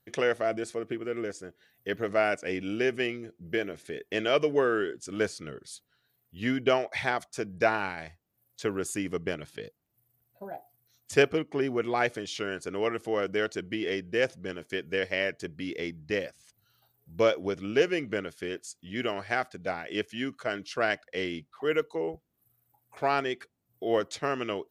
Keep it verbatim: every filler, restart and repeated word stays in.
to clarify this for the people that are listening, it provides a living benefit. In other words, listeners, you don't have to die to receive a benefit. Correct. Typically with life insurance, in order for there to be a death benefit, there had to be a death. But with living benefits, you don't have to die. If you contract a critical, chronic, or terminal